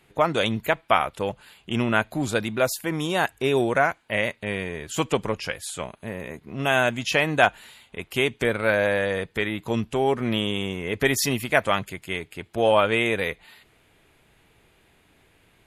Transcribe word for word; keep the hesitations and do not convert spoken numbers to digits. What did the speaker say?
quando è incappato in un'accusa di blasfemia e ora è eh, sotto processo. Eh, una vicenda eh, che per, eh, per i contorni e per il significato anche che, che può avere